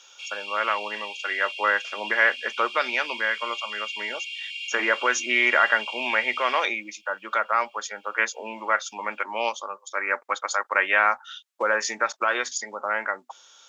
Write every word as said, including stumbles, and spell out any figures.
saliendo de la uni, me gustaría, pues, tengo un viaje, estoy planeando un viaje con los amigos míos, sería, pues, ir a Cancún, México, ¿no? Y visitar Yucatán, pues, siento que es un lugar sumamente hermoso, nos gustaría, pues, pasar por allá, por las distintas playas que se encuentran en Cancún.